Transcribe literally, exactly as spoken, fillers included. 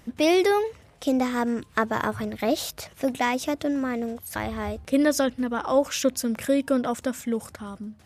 Bildung. Kinder haben aber auch ein Recht für Gleichheit und Meinungsfreiheit. Kinder sollten aber auch Schutz im Krieg und auf der Flucht haben.